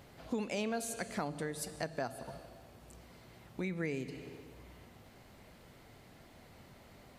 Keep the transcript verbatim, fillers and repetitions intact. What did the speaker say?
whom Amos encounters at Bethel. We read,